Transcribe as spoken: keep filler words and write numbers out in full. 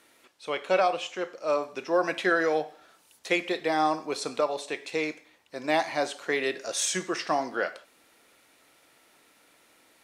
So I cut out a strip of the drawer material, taped it down with some double stick tape, and that has created a super strong grip.